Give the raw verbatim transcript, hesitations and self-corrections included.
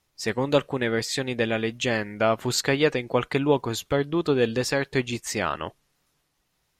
Secondo alcune versioni della leggenda, fu scagliata in qualche luogo sperduto del deserto egiziano.